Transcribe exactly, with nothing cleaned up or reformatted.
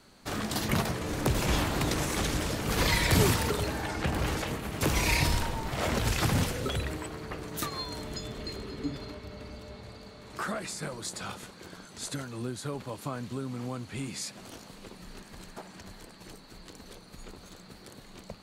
Christ, that was tough. Starting to lose hope I'll find Bloom in one piece.